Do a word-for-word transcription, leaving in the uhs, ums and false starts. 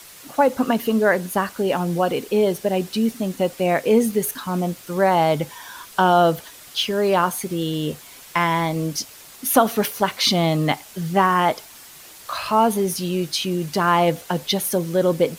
quite put my finger exactly on what it is, but I do think that there is this common thread of curiosity and self-reflection that causes you to dive a, just a little bit